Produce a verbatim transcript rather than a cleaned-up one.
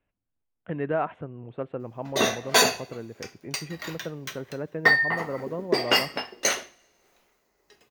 ان ده احسن مسلسل لمحمد رمضان في الفتره اللي فاتت. انت شفتي مثلا مسلسلات تانية لمحمد رمضان ولا لا؟